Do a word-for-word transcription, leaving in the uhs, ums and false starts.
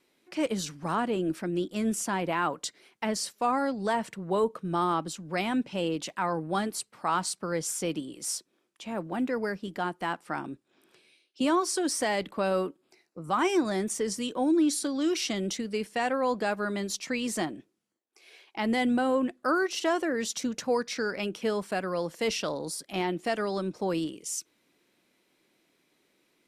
America is rotting from the inside out as far-left woke mobs rampage our once prosperous cities. Gee, I wonder where he got that from. He also said, quote, violence is the only solution to the federal government's treason. And then Moan urged others to torture and kill federal officials and federal employees.